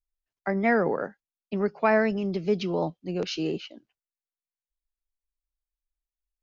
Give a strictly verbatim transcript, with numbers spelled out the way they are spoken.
are narrower in requiring individual negotiation.